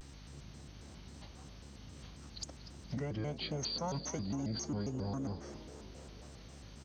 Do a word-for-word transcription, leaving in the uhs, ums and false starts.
Горячее солнце Денис Ульянов.